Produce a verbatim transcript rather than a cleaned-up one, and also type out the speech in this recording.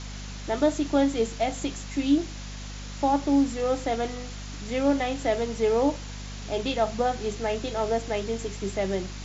Number sequence is S six three four two zero seven zero nine seven zero and date of birth is nineteen August nineteen sixty-seven.